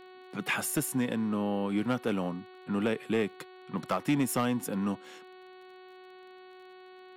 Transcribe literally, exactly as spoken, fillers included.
بتحسسني إنه you're not alone، إنه ليك إنه بتعطيني signs إنه